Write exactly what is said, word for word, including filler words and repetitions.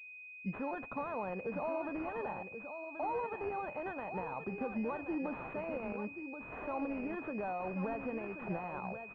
George Carlin is all over the internet. Is all over the, all over the internet now because what he was saying so many years ago resonates now.